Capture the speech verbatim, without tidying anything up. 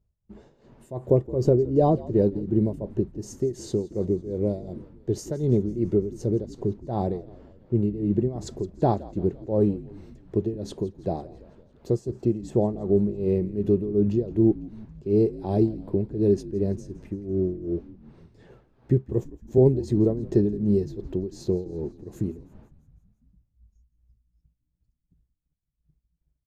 Fa qualcosa per gli altri, eh, prima fa per te stesso, proprio per, per stare in equilibrio, per sapere ascoltare. Quindi devi prima ascoltarti per poi poter ascoltare. Non so se ti risuona come metodologia tu che hai comunque delle esperienze più, più profonde sicuramente delle mie sotto questo profilo.